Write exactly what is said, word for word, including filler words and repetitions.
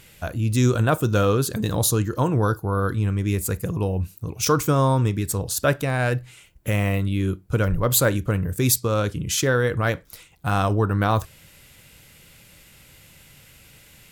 Uh, you do enough of those, and then also your own work where, you know, maybe it's like a little little short film, maybe it's a little spec ad, and you put it on your website, you put it on your Facebook, and you share it, right? Uh, word of mouth.